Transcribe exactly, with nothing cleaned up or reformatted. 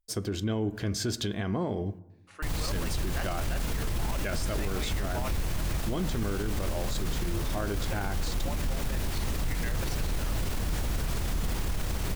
So there's no consistent M O since we've got deaths that were ascribed, one to murder, but also to heart attacks, to